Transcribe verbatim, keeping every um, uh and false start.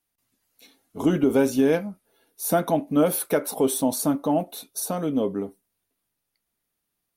Rue de Vazières, cinquante-neuf, quatre cent cinquante Saint-Lenoble